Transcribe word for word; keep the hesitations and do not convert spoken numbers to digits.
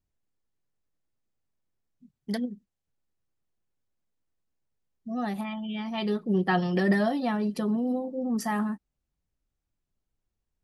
Đúng, đúng rồi, hai hai đứa cùng tầng đỡ đỡ nhau đi chung cũng không sao ha.